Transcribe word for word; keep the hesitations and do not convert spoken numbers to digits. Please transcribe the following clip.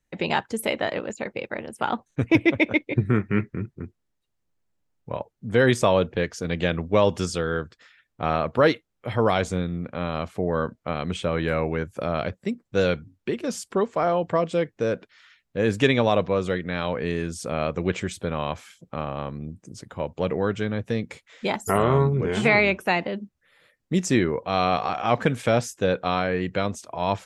typing up to say that it was her favorite as well. Well, very solid picks. And again, well-deserved. Uh, bright horizon uh, for uh, Michelle Yeoh with, uh, I think, the biggest profile project that is getting a lot of buzz right now is uh, the Witcher spinoff. Um, is it called Blood Origin, I think? Yes. Um, which, very excited. Me too. Uh, I'll confess that I bounced off